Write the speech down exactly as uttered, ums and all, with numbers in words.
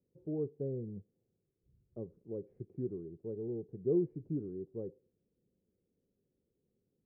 four thing of like charcuterie. It's like a little to-go charcuterie. It's like